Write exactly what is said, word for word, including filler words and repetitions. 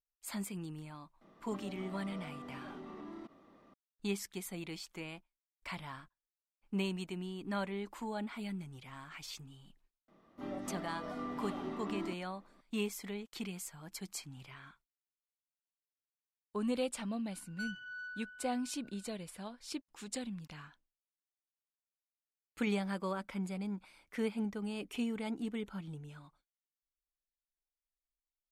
선생님이여 보기를 원하나이다. 예수께서 이르시되 가라, 내 믿음이 너를 구원하였느니라 하시니 저가 곧 보게 되어 예수를 길에서 좇으니라. 오늘의 잠언 말씀은 육 장 십이 절에서 십구 절입니다. 불량하고 악한 자는 그 행동에 괴율한 입을 벌리며